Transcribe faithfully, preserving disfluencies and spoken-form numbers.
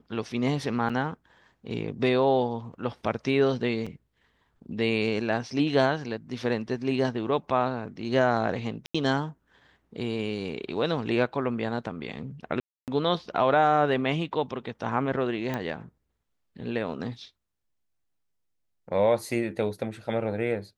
los fines de semana eh, veo los partidos de, de las ligas, las diferentes ligas de Europa, Liga Argentina eh, y bueno, Liga Colombiana también. Algunos ahora de México porque está James Rodríguez allá en Leones. Oh, sí, te gusta mucho James Rodríguez.